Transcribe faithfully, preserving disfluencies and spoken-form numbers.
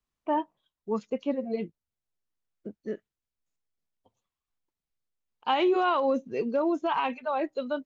وافتكر ان ايوه، وس- وجو ساقع كده وعايز تفضل